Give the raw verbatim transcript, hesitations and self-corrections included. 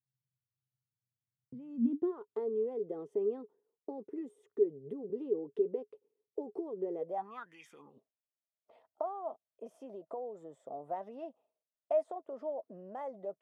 Les dépenses annuelles d'enseignants ont plus que doublé au Québec au cours de la dernière décennie. Or, si les causes sont variées, elles sont toujours mal